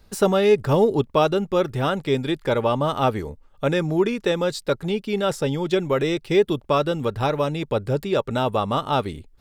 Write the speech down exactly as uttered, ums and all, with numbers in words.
તે સમયે ઘઉં ઉત્પાદન પર ધ્યાન કેન્દ્રિત કરવામાં આવ્યું અને મૂડી તેમજ તકનીકીના સંયોજન વડે ખેતઉત્પાદન વધારવાની પદ્ધતિ અપનાવવામાં આવી.